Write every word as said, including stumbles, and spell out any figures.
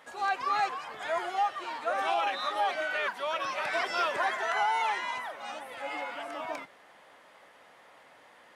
Slide right! They're walking! Go! Jordan, come on, get there, Jordan! Catch the ball!